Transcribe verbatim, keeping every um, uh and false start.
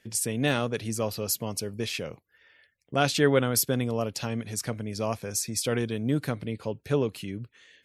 To say now that he's also a sponsor of this show. Last year, when I was spending a lot of time at his company's office, he started a new company called PillowCube,